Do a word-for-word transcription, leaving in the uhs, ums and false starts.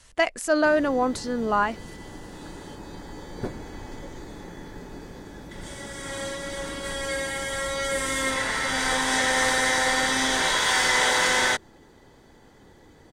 Sex alone are wanted in life.